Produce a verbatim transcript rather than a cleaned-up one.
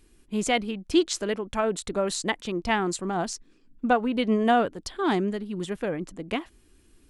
He said he'd teach the little toads to go snatching towns from us, but we didn't know at the time that he was referring to the gaff.